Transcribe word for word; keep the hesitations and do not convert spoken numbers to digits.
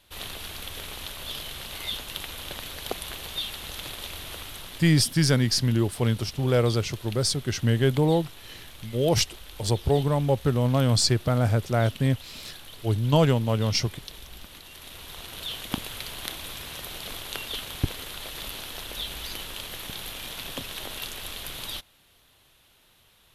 tíz-tíz x millió forintos túlárazásokról beszélünk, és még egy dolog, most az a programban például nagyon szépen lehet látni, hogy nagyon-nagyon sok